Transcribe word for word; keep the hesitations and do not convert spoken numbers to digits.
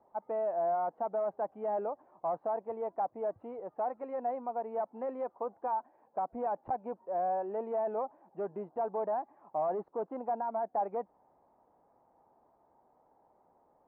यहाँ पे अच्छा व्यवस्था किया है लोग, और सर के लिए काफ़ी अच्छी, सर के लिए नहीं मगर ये अपने लिए खुद का काफ़ी अच्छा गिफ्ट ले लिया है लोग, जो डिजिटल बोर्ड है। और इस कोचिंग का नाम है टारगेट